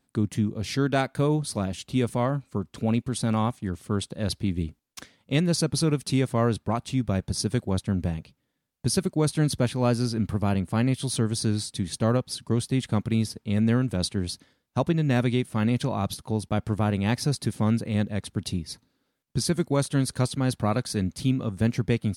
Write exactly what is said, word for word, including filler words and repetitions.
Go to assure.co slash TFR for twenty percent off your first S P V. And this episode of T F R is brought to you by Pacific Western Bank. Pacific Western specializes in providing financial services to startups, growth stage companies, and their investors, helping to navigate financial obstacles by providing access to funds and expertise. Pacific Western's customized products and team of venture banking